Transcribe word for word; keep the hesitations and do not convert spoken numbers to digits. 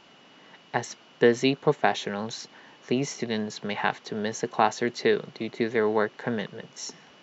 As busy professionals, these students may have to miss a class or two due to their work commitments.